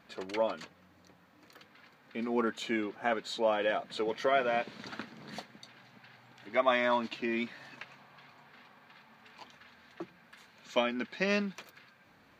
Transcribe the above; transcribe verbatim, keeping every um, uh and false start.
to run in order to have it slide out. So we'll try that. I got my Allen key. Find the pin,